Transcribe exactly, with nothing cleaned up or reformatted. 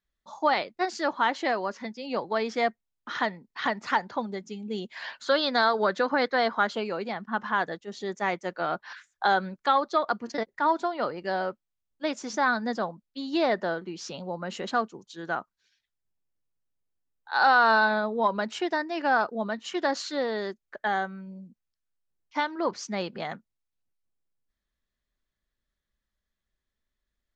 会，但是滑雪我曾经有过一些很很惨痛的经历，所以呢，我就会对滑雪有一点怕怕的，就是在这个嗯高中呃不是高中有一个类似像那种毕业的旅行，我们学校组织的。呃，我们去的那个，我们去的是嗯 Kamloops 那边。